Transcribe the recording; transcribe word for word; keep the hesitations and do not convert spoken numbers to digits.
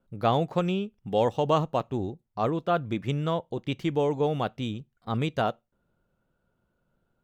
গাঁওখনি বৰসবাহ পাতোঁ আৰু তাত বিভিন্ন অতিথিবৰ্গও মাতি আমি তাত